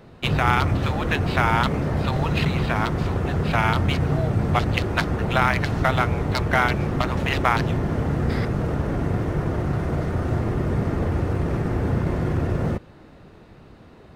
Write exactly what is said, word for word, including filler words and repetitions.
สาม ศูนย์ หนึ่ง สาม ศูนย์ สี่ สาม ศูนย์ หนึ่ง สามมีผู้บาดเจ็บหนักหนึ่งรายกำลังทำการปฐมพยาบาลอยู่